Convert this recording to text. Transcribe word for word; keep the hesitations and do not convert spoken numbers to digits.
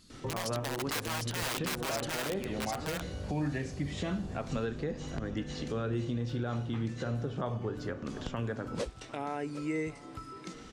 ফুল description আপনাদেরকে আমি দিচ্ছি, কোথা দিয়ে কিনেছিলাম, কি বৃত্তান্ত সব বলছি আপনাদের, সঙ্গে থাকুন। ইয়ে